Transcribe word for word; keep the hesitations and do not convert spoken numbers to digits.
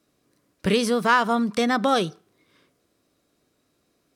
Призовавам те на бой!